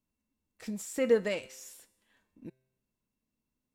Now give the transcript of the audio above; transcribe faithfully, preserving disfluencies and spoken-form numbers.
consider this.